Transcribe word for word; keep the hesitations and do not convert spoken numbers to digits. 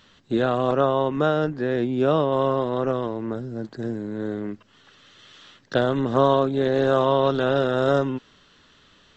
یار آمده یار آمده غمهای عالم